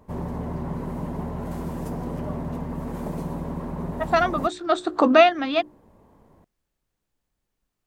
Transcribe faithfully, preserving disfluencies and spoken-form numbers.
أنا فعلا ببص لنص الكوباية المليان.